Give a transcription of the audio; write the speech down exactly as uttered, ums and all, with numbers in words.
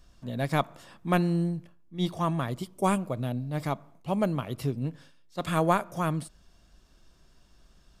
เนี่ยนะครับมันมีความหมายที่กว้างกว่านั้นนะครับเพราะมันหมายถึงสภาวะความ